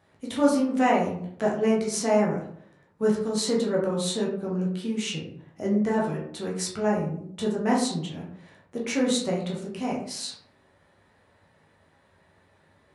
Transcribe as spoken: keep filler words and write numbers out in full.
It was in vain that Lady Sarah, with considerable circumlocution, endeavoured to explain to the messenger the true state of the case.